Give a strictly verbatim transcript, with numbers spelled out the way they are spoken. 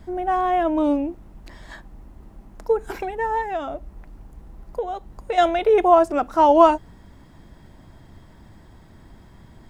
ไม่ได้อะมึงกูทำไม่ได้อะกูว่ากูยังไม่ดีพอสำหรับเขาอะ